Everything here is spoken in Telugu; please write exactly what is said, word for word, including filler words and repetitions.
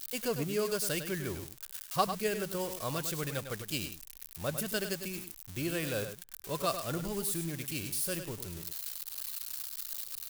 ఇక వినియోగ సైకిళ్లు హబ్ గేర్లతో అమర్చబడినప్పటికీ మధ్యతరగతి డీరైల్లర్ ఒక అనుభవశూన్యుడికి సరిపోతుంది.